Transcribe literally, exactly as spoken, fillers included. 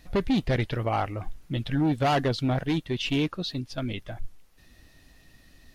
Pepita a ritrovarlo, mentre lui vaga smarrito e cieco senza meta.